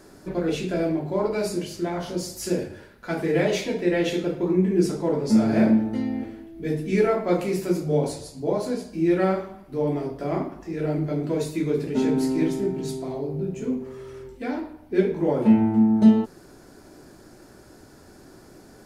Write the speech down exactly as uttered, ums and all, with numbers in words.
Parašyta M akordas ir slešas C. Ką tai reiškia? Tai reiškia, kad pagrindinis akordas A M, bet yra pakeistas bosas. Bosas yra do nata, tai yra ant penktos stygos trečiam skirsnį, prispaudžiu ją ir groju.